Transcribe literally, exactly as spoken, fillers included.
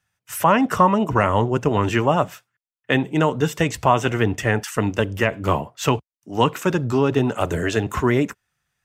Find common ground with the ones you love. And, you know, this takes positive intent from the get-go. So look for the good in others and create